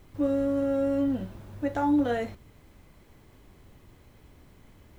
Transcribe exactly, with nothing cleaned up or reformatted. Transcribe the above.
มึงไม่ต้องเลย